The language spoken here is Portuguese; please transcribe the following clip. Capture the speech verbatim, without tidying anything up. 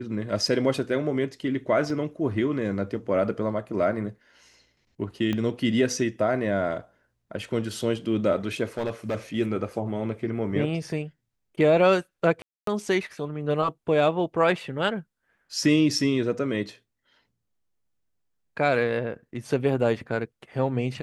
né? A série mostra até um momento que ele quase não correu, né, na temporada pela McLaren, né? Porque ele não queria aceitar, né, a- as condições do, da- do chefão da, da F I A, da, da Fórmula um naquele Sim, momento. sim. Que era a questão seis, que se eu não me engano apoiava o Prost, não era? Sim, sim, exatamente. Cara, é- isso é verdade, cara. Realmente